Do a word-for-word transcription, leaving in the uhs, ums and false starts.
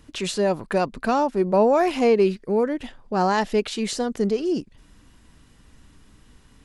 Get yourself a cup of coffee, boy, Hetty ordered, while I fix you something to eat.